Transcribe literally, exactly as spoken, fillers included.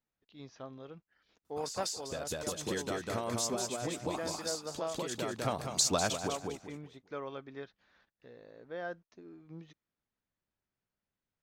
insanların ortak olarak yapmış müzikler olabilir veya müzik